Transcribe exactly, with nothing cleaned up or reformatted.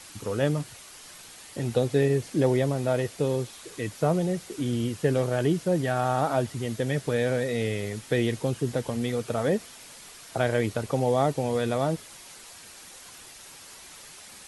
un problema. Entonces le voy a mandar estos exámenes y se los realiza. Ya al siguiente mes puede eh, pedir consulta conmigo otra vez para revisar cómo va, cómo va el avance.